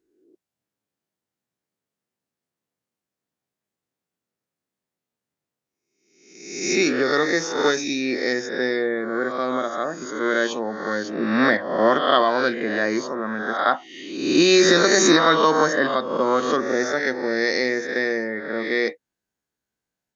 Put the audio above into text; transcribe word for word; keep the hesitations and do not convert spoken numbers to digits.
Sí, yo creo que pues si este, no hubiera estado embarazada, quizás hubiera hecho pues un mejor trabajo del que ya hizo, obviamente está. Y siento que sí le faltó pues el factor sorpresa que fue este, creo que